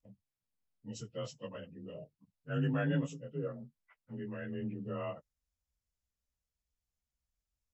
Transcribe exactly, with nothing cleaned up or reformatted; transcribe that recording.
Maksudnya suka banyak juga. Yang dimainin maksudnya itu yang, yang dimainin juga